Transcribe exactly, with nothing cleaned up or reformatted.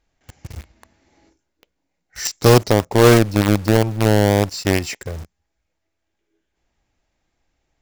что такое дивидендная отсечка